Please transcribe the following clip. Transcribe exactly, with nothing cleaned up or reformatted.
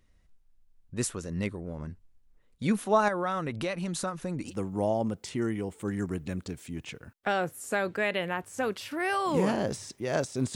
This was a nigger woman. You fly around to get him something to eat. The raw material for your redemptive future. Oh, so good. And that's so true. Yes, yes. And so